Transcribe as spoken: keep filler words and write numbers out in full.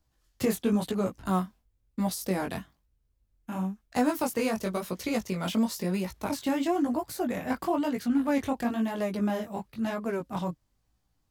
Tills du måste gå upp? Ja, måste göra det. Ja. Även fast det är att jag bara får tre timmar så måste jag veta. Fast jag gör nog också det. Jag kollar liksom, vad är klockan när jag lägger mig och när jag går upp. Aha,